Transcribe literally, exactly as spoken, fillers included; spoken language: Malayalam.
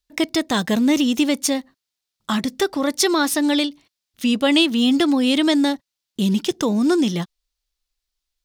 മാർക്കറ്റ് തകർന്ന രീതി വെച്ച് അടുത്ത കുറച്ച് മാസങ്ങളിൽ വിപണി വീണ്ടും ഉയരുമെന്ന് എനിക്ക് തോന്നുന്നില്ല.